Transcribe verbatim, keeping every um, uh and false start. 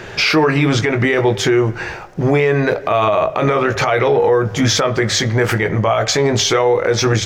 sure he was going to be able to win uh, another title or do something significant in boxing. And so as a result,